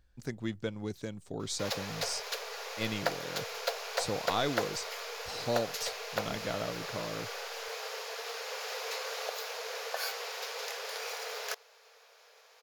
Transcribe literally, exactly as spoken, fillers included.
don't think we've been within four seconds anywhere. So I was pumped when I got out of the car.